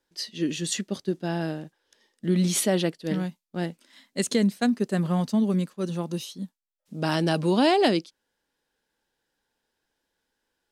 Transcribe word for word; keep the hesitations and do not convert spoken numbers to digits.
Je ne supporte pas le lissage actuel. Ouais. Ouais. Est-ce qu'il y a une femme que tu aimerais entendre au micro de genre de fille ? Bah, Anna Borel, avec